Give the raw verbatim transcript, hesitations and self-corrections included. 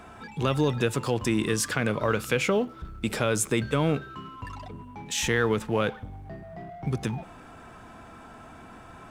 level of difficulty is kind of artificial because they don't share with what with the